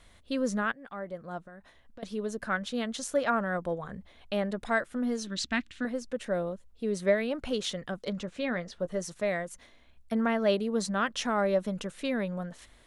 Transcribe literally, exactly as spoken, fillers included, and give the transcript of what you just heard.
He was not an ardent lover, but he was a conscientiously honorable one, and apart from his respect for his betrothed, he was very impatient of interference with his affairs, and my lady was not chary of interfering when the